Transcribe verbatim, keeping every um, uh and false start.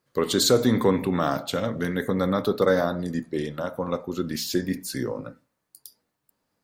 Processato in contumacia, venne condannato a tre anni di pena con l'accusa di sedizione.